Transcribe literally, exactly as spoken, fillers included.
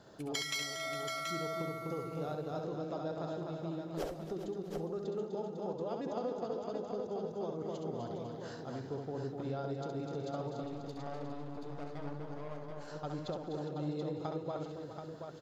আমি চপল মেয়ের ভালোবাসি